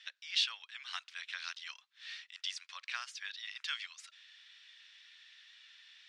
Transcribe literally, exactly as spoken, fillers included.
E-Show im Handwerkerradio. In diesem Podcast hört ihr Interviews.